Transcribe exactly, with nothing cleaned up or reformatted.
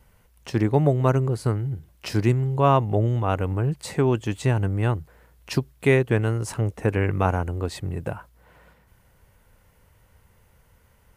줄이고 목마른 것은 줄임과 목마름을 채워주지 않으면 죽게 되는 상태를 말하는 것입니다.